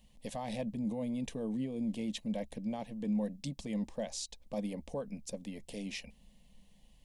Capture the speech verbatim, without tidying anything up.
If I had been going into a real engagement, I could not have been more deeply impressed by the importance of the occasion.